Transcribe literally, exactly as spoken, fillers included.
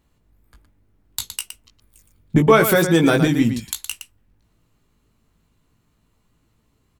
The boy first name na David.